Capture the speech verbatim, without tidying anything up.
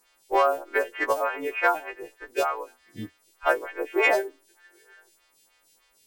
وباعتبارها هي شاهدة في الدعوة. هاي واحدة. اثنين،